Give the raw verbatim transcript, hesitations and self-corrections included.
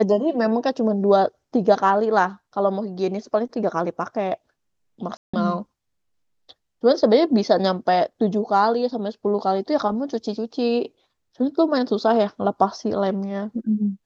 Jadi memang kan cuma dua tiga kali lah. Kalau mau higienis paling tiga kali pakai maksimal. Hmm. Cuman sebenarnya bisa nyampe tujuh kali sampai sepuluh kali itu ya kamu cuci-cuci. Soalnya itu lumayan susah ya lepas si lemnya. Hmm.